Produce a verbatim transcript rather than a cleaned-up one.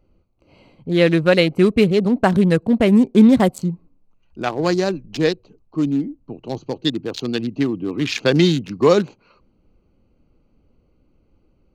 Et euh, le vol a été opéré donc par une compagnie émirati. La Royal Jet, connue pour transporter des personnalités ou de riches familles du Golfe,